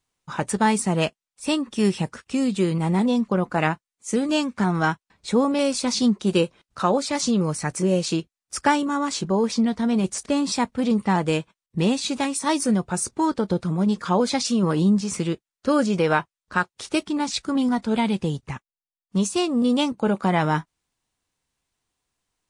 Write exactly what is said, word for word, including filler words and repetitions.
発売され、せんきゅうひゃくきゅうじゅうななねん頃から数年間は照明写真機で顔写真を撮影し、使い回し防止のため熱転写プリンターで名刺大サイズのパスポートとともに顔写真を印字する当時では画期的な仕組みが取られていた。にせんにねん頃からは